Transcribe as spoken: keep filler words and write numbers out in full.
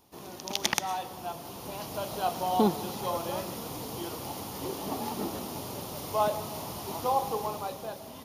Touch that ball, hmm. just going in, it's beautiful. But it's also one of my pet peeves.